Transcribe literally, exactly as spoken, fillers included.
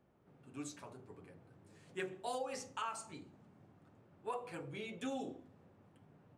to do this counter-propaganda. You have always asked me, what can we do